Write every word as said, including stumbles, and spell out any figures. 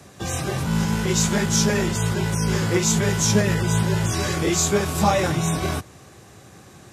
Ich will chillen, ich will chillen, ich will feiern.